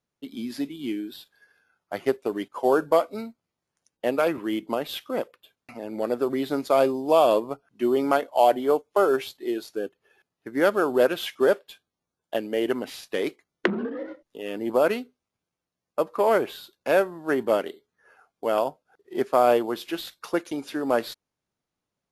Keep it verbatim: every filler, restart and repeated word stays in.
easy to use. I hit the record button and I read my script. And one of the reasons I love doing my audio first is that, have you ever read a script and made a mistake? Anybody? Of course, everybody. Well, if I was just clicking through my